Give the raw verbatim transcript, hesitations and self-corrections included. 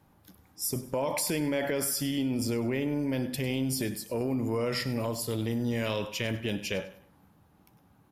The boxing magazine "The Ring" maintains its own version of the Lineal Championship.